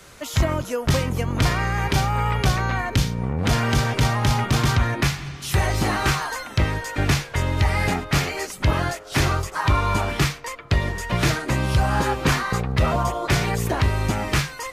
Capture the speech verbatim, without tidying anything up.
Show you when you're mine, oh mine, mine, oh mine. Treasure, that is what you are. You're my golden star.